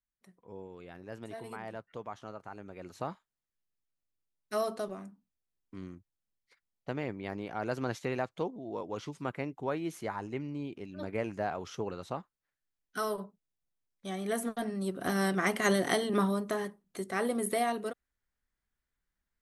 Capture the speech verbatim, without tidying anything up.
اوه، يعني لازم يكون سهل معايا جدا. لابتوب عشان اقدر اتعلم المجال ده، صح؟ اه طبعا. امم تمام، يعني آه، لازم أنا اشتري لابتوب و- واشوف مكان كويس يعلمني المجال ده او الشغل ده، صح؟ اه يعني لازم يبقى معاك على الاقل، ما هو انت هتتعلم ازاي على البرامج.